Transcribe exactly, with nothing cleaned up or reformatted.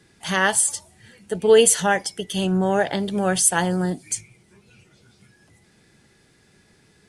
passed, the boy's heart became more and more silent.